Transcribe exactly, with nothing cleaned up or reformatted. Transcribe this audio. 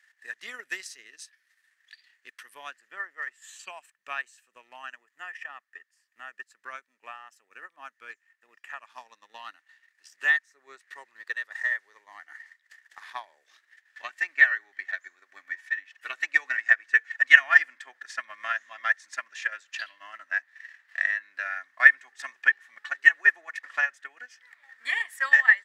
The idea of this is it provides a very, very soft base for the liner with no sharp bits, no bits of broken glass or whatever it might be that would cut a hole in the liner. Because that's the worst problem you can ever have with a liner, a hole. Well, I think Gary will be happy with it when we've finished, but I think you're going to be happy too. And you know, I even talked to some of my, my mates in some of the shows at Channel nine and that, and um, I even talked to some of the people from McLeod. You know, ever watch McLeod's Daughters? Yes, always.